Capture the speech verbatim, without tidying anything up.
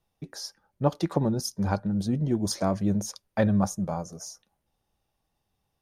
noch die Kommunisten hatten im Süden Jugoslawiens eine Massenbasis.